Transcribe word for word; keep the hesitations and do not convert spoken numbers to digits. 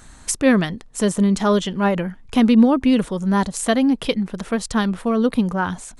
Experiment, says an intelligent writer, can be more beautiful than that of setting a kitten for the first time before a looking glass.